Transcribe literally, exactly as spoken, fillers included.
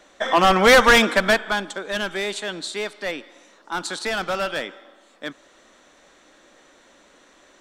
An unwavering commitment to innovation, safety and sustainability.